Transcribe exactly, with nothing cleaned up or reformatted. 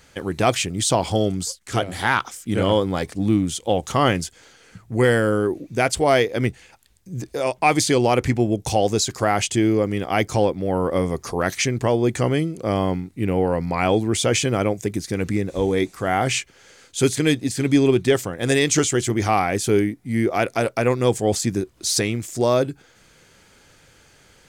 reduction. You saw homes cut yeah. in half, you yeah. know, and like lose all kinds. Where that's why, I mean, obviously a lot of people will call this a crash too. I mean, I call it more of a correction probably coming, um, you know, or a mild recession. I don't think it's going to be an oh eight crash. So it's going to it's going to be a little bit different. And then interest rates will be high. So you I I, I don't know if we'll see the same flood.